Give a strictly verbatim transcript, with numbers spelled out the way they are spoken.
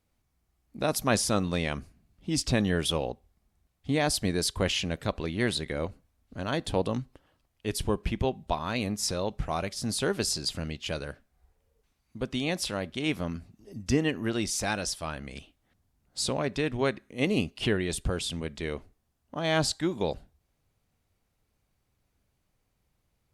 That's my son Liam. He's ten years old. He asked me this question a couple of years ago, and I told him it's where people buy and sell products and services from each other. But the answer I gave him didn't really satisfy me. So I did what any curious person would do. I asked Google.